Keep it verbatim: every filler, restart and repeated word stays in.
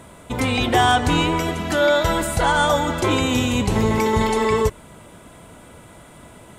Thì đã biết cớ sao thì buồn.